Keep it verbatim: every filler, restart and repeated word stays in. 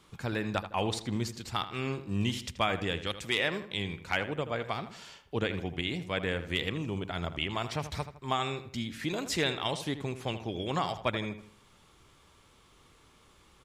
Kalender ausgemistet hatten, nicht bei der J W M in Kairo dabei waren oder in Roubaix. Bei der W M nur mit einer B-Mannschaft hat man die finanziellen Auswirkungen von Corona auch bei den